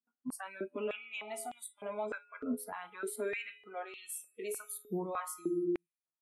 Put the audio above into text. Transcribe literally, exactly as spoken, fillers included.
O sea, en el color, en eso nos ponemos de acuerdo. O sea, yo soy de colores gris oscuro, así,